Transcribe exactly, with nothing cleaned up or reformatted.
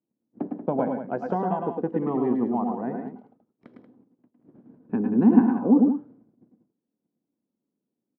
So wait, I started off with fifty milliliters of water, right? And now,